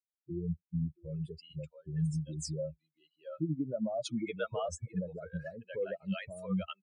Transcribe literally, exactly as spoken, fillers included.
und die tollen Destinationen, die wir hier zugegebenermaßen in der gleichen Reihenfolge anfahren.